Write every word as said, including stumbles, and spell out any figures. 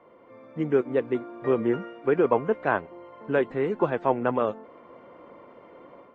Nhưng được nhận định vừa miếng với đội bóng đất cảng, lợi thế của Hải Phòng nằm ở